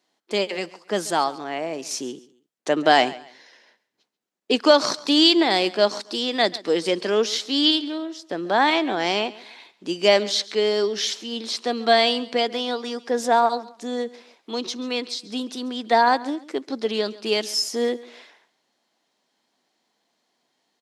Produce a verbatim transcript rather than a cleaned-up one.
Tem a ver com o casal, não é? E sim, também. E com a rotina, e com a rotina. Depois entram os filhos também, não é? Digamos que os filhos também impedem ali o casal de muitos momentos de intimidade que poderiam ter se